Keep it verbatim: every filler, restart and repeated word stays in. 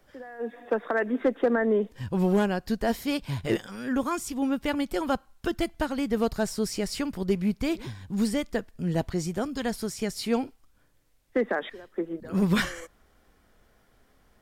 Ça sera la dix-septième année. Voilà, tout à fait. Euh, Laurence, si vous me permettez, on va peut-être parler de votre association pour débuter. Vous êtes la présidente de l'association ? C'est ça, je suis la présidente. Voilà.